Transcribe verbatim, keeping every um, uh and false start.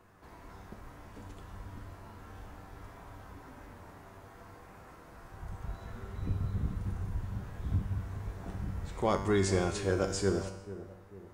It's quite breezy out here, that's the other